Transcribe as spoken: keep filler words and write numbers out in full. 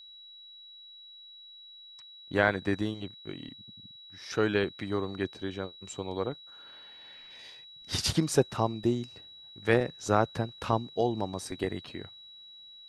Yani dediğin gibi şöyle bir yorum getireceğim son olarak. Hiç kimse tam değil ve zaten tam olmaması gerekiyor.